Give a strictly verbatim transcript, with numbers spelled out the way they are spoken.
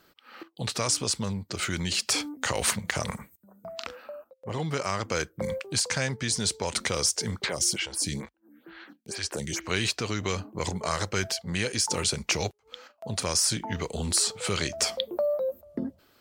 und das, was man dafür nicht kaufen kann. Warum wir arbeiten, ist kein Business-Podcast im klassischen Sinn. Es ist ein Gespräch darüber, warum Arbeit mehr ist als ein Job und was sie über uns verrät.